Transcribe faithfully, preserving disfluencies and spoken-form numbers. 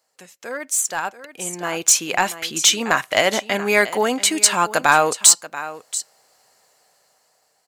the third step in my T F P G method, and we are going to talk about